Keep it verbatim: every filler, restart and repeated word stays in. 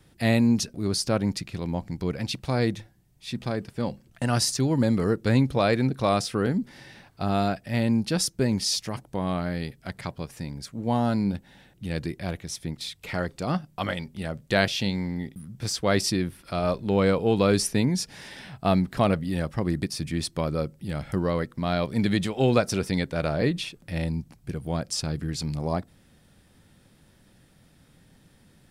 And we were studying To Kill a Mockingbird, and she played she played the film. And I still remember it being played in the classroom uh, and just being struck by a couple of things. One, you know, the Atticus Finch character. I mean, you know, dashing, persuasive uh, lawyer, all those things. Um, kind of, you know, probably a bit seduced by the, you know, heroic male individual, all that sort of thing at that age, and a bit of white saviorism and the like.